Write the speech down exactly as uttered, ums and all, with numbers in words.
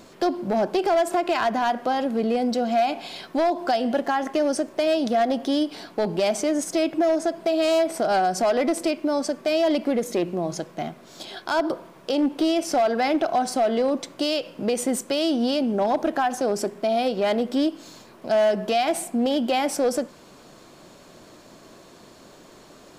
तो भौतिक अवस्था के आधार पर विलयन जो है वो कई प्रकार के हो सकते हैं, यानी कि वो गैसियस स्टेट में हो सकते हैं, सॉलिड स्टेट में हो सकते हैं या लिक्विड स्टेट में हो सकते हैं। अब इनके सॉल्वेंट और सॉल्यूट के बेसिस पे ये नौ प्रकार से हो सकते हैं, यानी कि गैस में गैस हो सकती